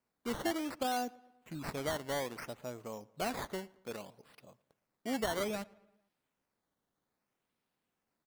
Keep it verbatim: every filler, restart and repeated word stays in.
دو سه روز بعد کیسه‌ور بار سفر را بست و به راه افتاد. او برایم